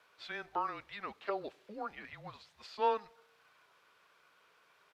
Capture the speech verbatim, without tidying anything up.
San Bernardino, California. He was the son